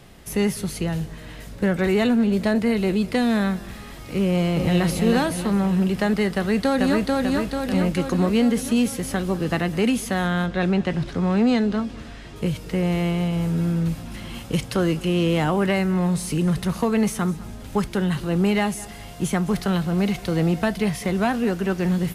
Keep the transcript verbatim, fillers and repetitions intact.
sede social. Pero en realidad los militantes de Levita eh, en la ciudad somos militantes de territorio, territorio, territorio eh, que como bien decís es algo que caracteriza realmente a nuestro movimiento. Este, esto de que ahora hemos, y nuestros jóvenes han puesto en las remeras, y se han puesto en las remeras esto de mi patria hacia el barrio, creo que nos define.